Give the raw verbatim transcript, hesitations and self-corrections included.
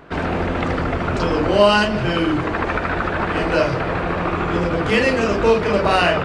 To the one who, in the, in the beginning of the book of the Bible,